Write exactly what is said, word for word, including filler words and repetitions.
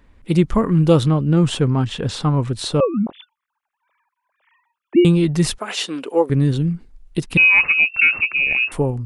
A department does not know so much as some of its subjects. Being a dispassionate organism, it can form.